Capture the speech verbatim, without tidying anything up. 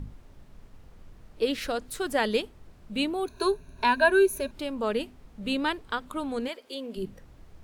এই স্বচ্ছ জালে বিমূর্ত এগারোই সেপ্টেম্বরে বিমান আক্রমণের ইঙ্গিত